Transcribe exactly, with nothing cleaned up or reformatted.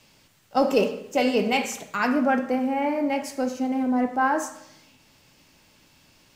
Okay okay, चलिए next आगे बढ़ते हैं। नेक्स्ट क्वेश्चन है हमारे पास,